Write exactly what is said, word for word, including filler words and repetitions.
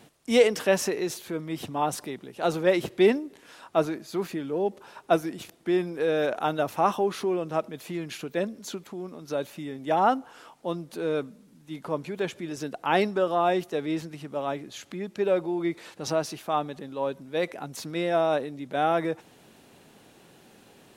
Ihr Interesse ist für mich maßgeblich. Also wer ich bin, also so viel Lob, also ich bin äh, an der Fachhochschule und habe mit vielen Studenten zu tun und seit vielen Jahren und äh, die Computerspiele sind ein Bereich, der wesentliche Bereich ist Spielpädagogik. Das heißt, ich fahre mit den Leuten weg, ans Meer, in die Berge.